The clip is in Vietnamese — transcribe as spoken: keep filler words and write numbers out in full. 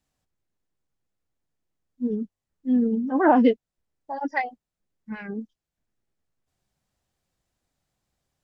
Ừ. Ừ, đúng rồi. Tôi thấy. Ừ.